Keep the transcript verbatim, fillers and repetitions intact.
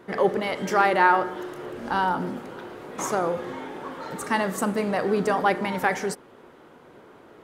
Open it, dry it out. Um, so it's kind of something that we don't like manufacturers